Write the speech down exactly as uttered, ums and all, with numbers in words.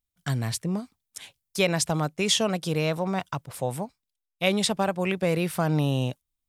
ανάστημα και να σταματήσω να κυριεύομαι από φόβο. Ένιωσα πάρα πολύ περήφανη